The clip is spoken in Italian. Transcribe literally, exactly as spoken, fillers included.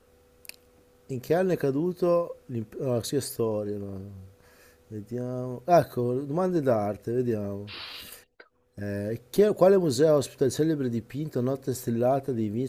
In che anno è caduto l'imp- no, sia storia, no. Vediamo. Ecco, domande d'arte, vediamo. Eh, chi- quale museo ospita il celebre dipinto Notte stellata di Vincent